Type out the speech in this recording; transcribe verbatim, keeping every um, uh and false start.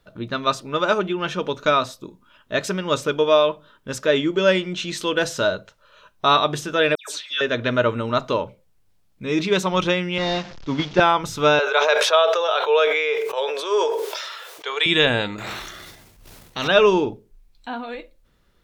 Vítám vás u nového dílu našeho podcastu. A jak jsem minule sliboval, dneska je jubilejní číslo deset. A abyste tady neuvěděli, tak jdeme rovnou na to. Nejdříve samozřejmě tu vítám své drahé přátele a kolegy Honzu. Dobrý den. A Nelu. Ahoj.